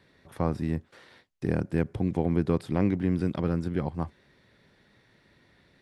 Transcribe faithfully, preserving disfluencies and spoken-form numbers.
quasi der, der Punkt, warum wir dort so lang geblieben sind. Aber dann sind wir auch nach